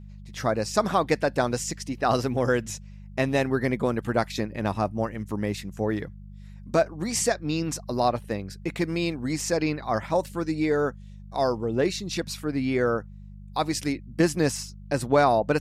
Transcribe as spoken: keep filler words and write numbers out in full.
to try to somehow get that down to sixty thousand words. And then we're going to go into production and I'll have more information for you. But reset means a lot of things. It could mean resetting our health for the year, our relationships for the year, obviously business as well. But